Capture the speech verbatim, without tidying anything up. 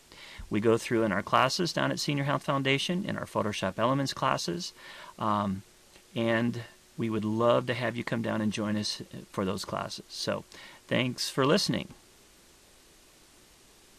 We go through in our classes down at Senior Health Foundation, in our Photoshop Elements classes, um, and we would love to have you come down and join us for those classes. So thanks for listening.